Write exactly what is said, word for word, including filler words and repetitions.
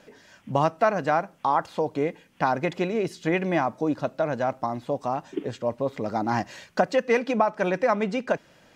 बहत्तर हज़ार आठ सौ के टारगेट के लिए इस ट्रेड में आपको इकहत्तर हज़ार पाँच सौ का स्टॉप लॉस लगाना है। कच्चे तेल की बात कर लेते हैं अमित जी।